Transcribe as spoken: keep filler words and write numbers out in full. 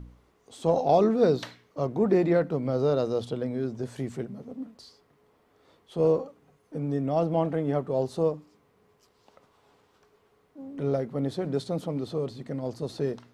So always a good area to measure, as I was telling you, is the free field measurements. So in the noise monitoring, you have to also, like when you say distance from the source, you can also say